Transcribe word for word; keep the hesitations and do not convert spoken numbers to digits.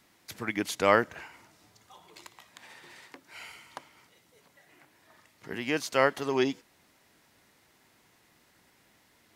It's a pretty good start. Pretty good start to the week.